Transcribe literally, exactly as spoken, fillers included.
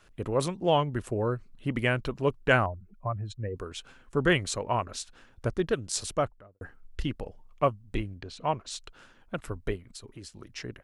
It wasn't long before he began to look down on his neighbors for being so honest that they didn't suspect other people of being dishonest and for being so easily cheated.